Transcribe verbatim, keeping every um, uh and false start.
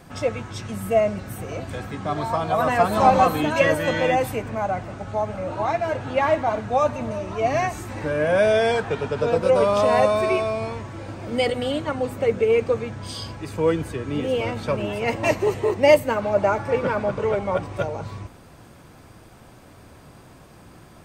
Ličević iz Zenice. Čestitamo Sanja Ličević. Ona je osvojila dvjesto pedeset maraka kupovine u Ajvar i Ajvar godine je... broj četiri. Nermina Mustajbegović. Iz Fojnice, nije. Nije, nije. Ne znamo odakle, imamo broj mobitela.